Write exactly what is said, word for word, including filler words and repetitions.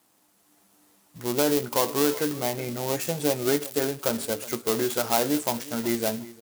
Bullard incorporated many innovations and weight-saving concepts to produce a highly functional design.